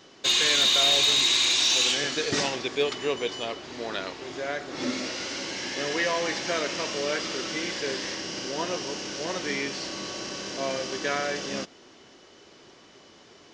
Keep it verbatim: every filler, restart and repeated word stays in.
ten, a thousand of an inch. As long as the built drill bit's not worn out. Exactly. And we always cut a couple extra pieces. One of one of these, uh, the guy, you know.